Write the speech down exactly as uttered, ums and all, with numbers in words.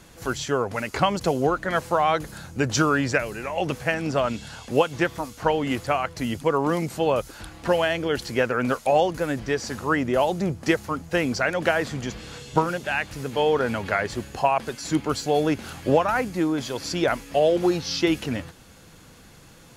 For sure, when it comes to working a frog, the jury's out. It all depends on what different pro you talk to. You put a room full of pro anglers together and they're all gonna disagree. They all do different things. I know guys who just burn it back to the boat. I know guys who pop it super slowly. What I do is, you'll see I'm always shaking it.